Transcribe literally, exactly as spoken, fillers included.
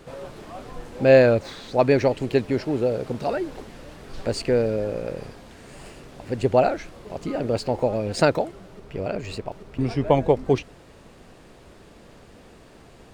Mais il faudra bien que je retrouve quelque chose euh, comme travail. Parce que, euh, en fait, j'ai pas l'âge de partir. Il me reste encore euh, cinq ans. Puis voilà, je sais pas. Je ne me suis pas encore projeté.